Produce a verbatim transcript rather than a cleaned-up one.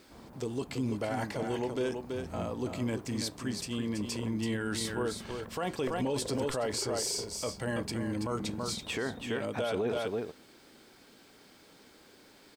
the looking, looking back, back a little bit, a little bit uh, looking uh, at looking these at preteen and teen years, years where, where frankly, frankly most of the most crisis, crisis of parenting, parenting emerges. Sure, sure, you know, that, absolutely, that, absolutely.